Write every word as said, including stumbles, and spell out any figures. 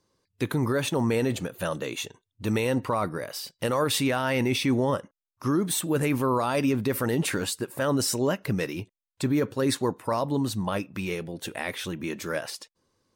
The Congressional Management Foundation, Demand Progress, and R C I and Issue One, groups with a variety of different interests that found the Select Committee to be a place where problems might be able to actually be addressed.